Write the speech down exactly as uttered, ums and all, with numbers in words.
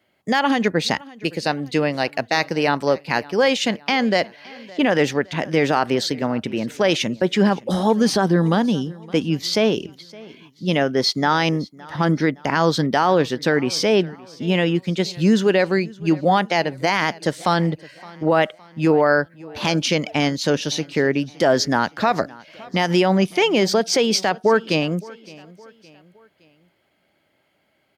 Not one hundred percent, because I'm doing like a back of the envelope calculation, and that, you know, there's reti- there's obviously going to be inflation, but you have all this other money that you've saved. You know, this nine hundred thousand dollars that's already saved, you know, you can just use whatever you want out of that to fund what your pension and Social Security does not cover. Now, the only thing is, let's say you stop working